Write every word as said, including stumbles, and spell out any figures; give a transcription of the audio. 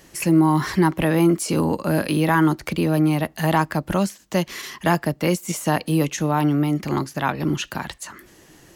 Mislimo na prevenciju i rano otkrivanje raka prostate, raka testisa i očuvanju mentalnog zdravlja muškarca.